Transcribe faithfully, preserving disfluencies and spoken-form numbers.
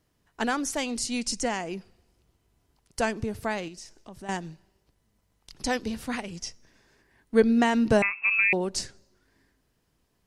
And I'm saying to you today, don't be afraid of them. Don't be afraid. Remember the Lord.